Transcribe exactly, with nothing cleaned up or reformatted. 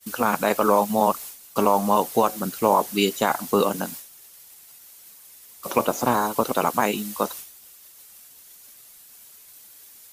ខ្លះได้ก็ลองหมดก็ลองมากวดมันทลอบเบียจ่าอำเภออันนั้นก็ทลอบตะสราก็ทลอบตะละใบก็